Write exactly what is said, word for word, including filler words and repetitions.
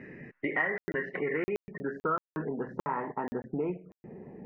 The alchemist erased the circle in the sand and the snake